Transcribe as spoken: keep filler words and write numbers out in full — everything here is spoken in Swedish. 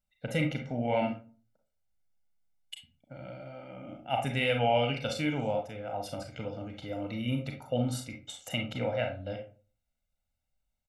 Jag tänker på uh, att det var, ryktas ju då att det är allsvenska klubbar som rycker igen, och det är inte konstigt, tänker jag heller.